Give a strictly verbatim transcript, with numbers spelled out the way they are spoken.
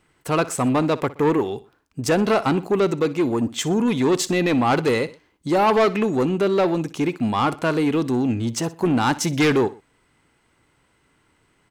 ಸ್ಥಳಕ್ ಸಂಬಂಧಪಟ್ಟೋರು ಜನರ ಅನುಕೂಲದ ಬಗ್ಗೆ ಒಂಚೂರು ಯೋಚನೆನೇ ಮಾಡ್ದೆ ಯಾವಾಗ್ಲೂ ಒಂದಲ್ಲ ಒಂದ್ ಕಿರಿಕ್ ಮಾಡ್ತಾಲೇ ಇರೋದು ನಿಜಕ್ಕೂ ನಾಚಿಗೇಡು.